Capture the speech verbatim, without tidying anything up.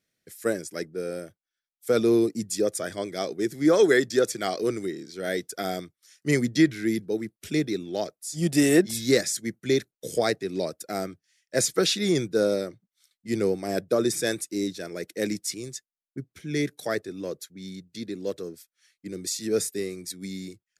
friends, like the fellow idiots I hung out with. We all were idiots in our own ways, right? Um, I mean, we did read, but we played a lot. You did? Yes, we played quite a lot. Um, especially in the, you know, my adolescent age and like early teens, we played quite a lot. We did a lot of, you know, mischievous things. We